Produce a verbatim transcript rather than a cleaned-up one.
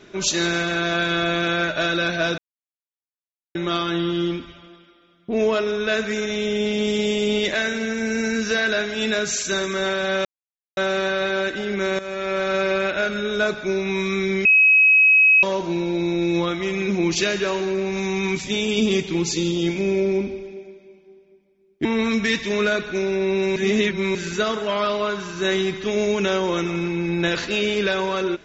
شاء لهداهم أجمعين هو الذي أنزل من السماء ماء لكم ومنه شجر فيه تسيمون ينبت لكم به الزرع والزيتون والنخيل والأعناب